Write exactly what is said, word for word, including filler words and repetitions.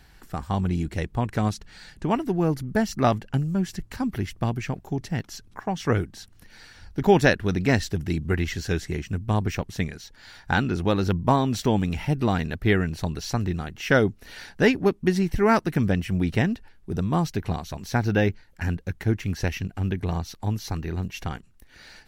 for Harmony U K podcast to one of the world's best-loved and most accomplished barbershop quartets, Crossroads. The quartet were the guest of the British Association of Barbershop Singers, and as well as a barnstorming headline appearance on the Sunday night show, they were busy throughout the convention weekend with a masterclass on Saturday and a coaching session under glass on Sunday lunchtime.